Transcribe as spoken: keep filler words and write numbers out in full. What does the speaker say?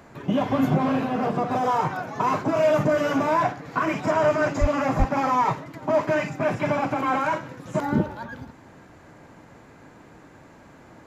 एकोणीस प्रमाणे दोन हजार सतराला अकोल्याला पहिला नंबर आणि चार मार्च दोन हजार सतराला कोकण एक्सप्रेस के द्वारा समारा